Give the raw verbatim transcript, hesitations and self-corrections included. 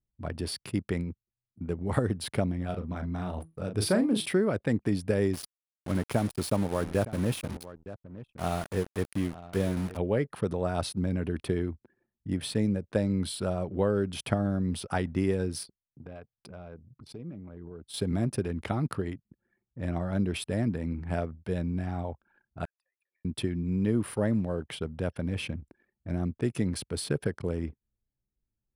by just keeping the words coming out of my mouth. Uh, the same is true, I think, these days when it comes to some of our definitions. Uh, if, if you've been awake for the last minute or two, you've seen that things, uh, words, terms, ideas that uh, seemingly were cemented in concrete in our understanding have been now uh, into new frameworks of definition. And I'm thinking specifically